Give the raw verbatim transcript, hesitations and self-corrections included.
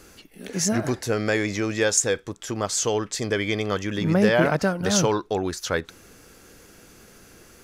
Is that... You put uh, maybe you just uh, put too much salt in the beginning, or you leave maybe, it there. I don't know. The salt always try to